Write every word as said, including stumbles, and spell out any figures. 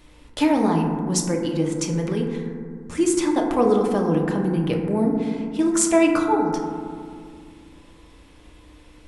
"Caroline," whispered Edith timidly, "please tell that poor little fellow to come in and get warm. He looks very cold."